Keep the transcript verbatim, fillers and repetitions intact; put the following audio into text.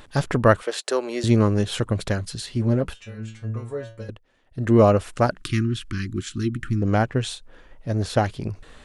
After breakfast, still musing on the circumstances, he went upstairs, turned over his bed, and drew out a flat canvas bag which lay between the mattress and the sacking.